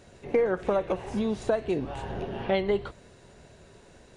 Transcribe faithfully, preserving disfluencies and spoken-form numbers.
here for like a few seconds, and they